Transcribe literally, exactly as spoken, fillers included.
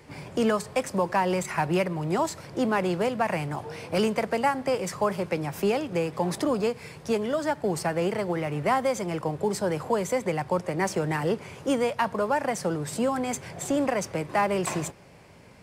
y los exvocales Javier Muñoz y Maribel Barreno. El interpelante es Jorge Peñafiel de Construye, quien los acusa de irregularidades en el concurso de jueces de la Corte Nacional y de aprobar resoluciones sin respetar el sistema.